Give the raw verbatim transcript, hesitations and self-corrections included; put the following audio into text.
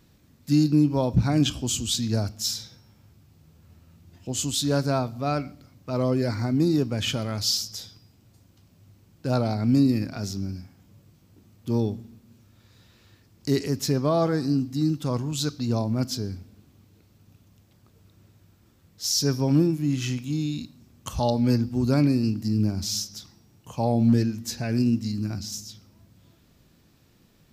دینی با پنج خصوصیت. خصوصیت اول برای همه بشر است، در همه ازمنه. دو، اعتبار این دین تا روز قیامته. سومین ویژگی کامل بودن این دین است، کامل ترین دین است.